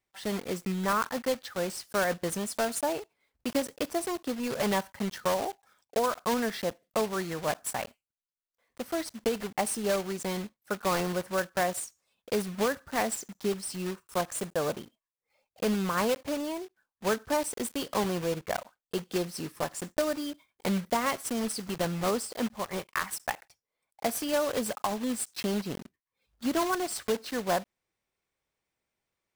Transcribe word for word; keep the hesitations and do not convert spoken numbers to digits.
option is not a good choice for a business website because it doesn't give you enough control or ownership over your website. The first big S E O reason for going with WordPress is WordPress gives you flexibility. In my opinion, WordPress is the only way to go. It gives you flexibility, and that seems to be the most important aspect. S E O is always changing. You don't want to switch your website